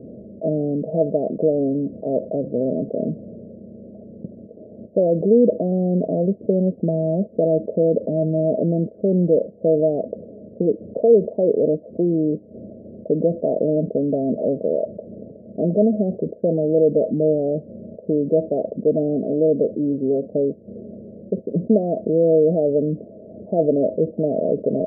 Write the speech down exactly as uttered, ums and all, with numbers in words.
and have that glowing out of the lantern. So I glued on all the Spanish moss that I could on there and then trimmed it so that it's quite a tight little squeeze to get that lantern down over it. I'm going to have to trim a little bit more to get that to go down a little bit easier because it's not really having, having it, it's not liking it.